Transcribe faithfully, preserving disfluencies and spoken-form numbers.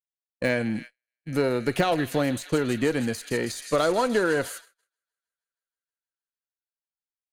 And the, the Calgary Flames clearly did in this case. But I wonder if